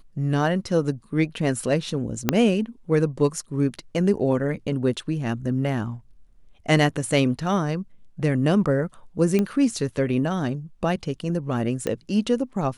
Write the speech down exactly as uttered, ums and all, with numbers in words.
Not until the Greek translation was made were the books grouped in the order in which we have them now, and at the same time, their number was increased to thirty-nine by taking the writings of each of the prophets